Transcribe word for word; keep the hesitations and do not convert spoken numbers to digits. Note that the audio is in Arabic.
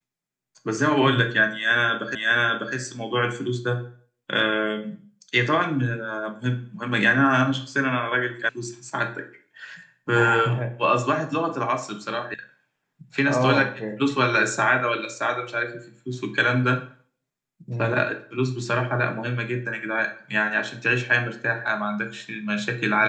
بس زي ما بقول لك يعني انا بح... يعني انا بحس موضوع الفلوس ده، آم، هي طبعا آه، مهم مهمه. يعني انا انا شخصيا انا راجل فلوس سعادتك، ب- واصبحت لغه العصر بصراحه. يعني في ناس تقول اه، لك اوكي. الفلوس ولا السعاده، ولا السعاده مش عارف إيه في الفلوس والكلام ده. مم. فلا الفلوس بصراحه لا، مهمه جدا يا جدعان، يعني عشان تعيش حياه مرتاحه ما عندكش مشاكل